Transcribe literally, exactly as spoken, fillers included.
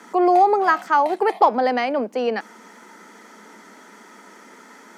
กูรู้ว่ามึงรักเขาให้กูไปตบมันเลยไหมหนุ่มจีนอะ